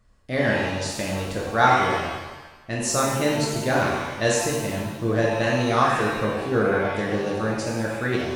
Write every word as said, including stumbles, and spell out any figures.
Aaron and his family took Rabbah and sung hymns to God, as to him who had been the author-procurer of their deliverance and their freedom.